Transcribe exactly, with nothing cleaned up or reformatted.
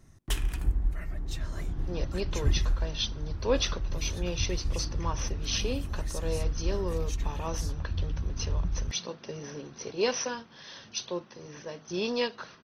Нет, не точка, конечно, не точка, потому что у меня еще есть просто масса вещей, которые я делаю по разным каким-то мотивациям. Что-то из-за интереса, что-то из-за денег,